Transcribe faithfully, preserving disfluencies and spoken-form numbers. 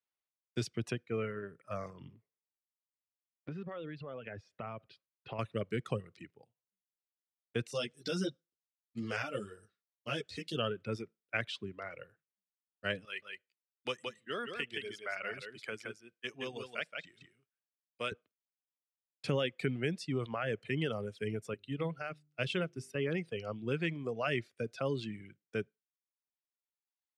this particular, um, this is part of the reason why like I stopped talking about Bitcoin with people. It's like, it doesn't matter. My opinion on it doesn't actually matter, right? Like, like what, what your, your opinion, opinion is matters, matters because, because it, it, will it will affect, affect you. you. But to like convince you of my opinion on a thing, it's like, you don't have, I shouldn't have to say anything. I'm living the life that tells you that